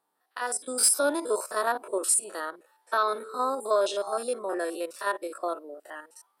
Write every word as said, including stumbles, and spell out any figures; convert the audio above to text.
از دوستان دخترم پرسیدم و آنها واژه‌های ملایم‌تر به کار بردند.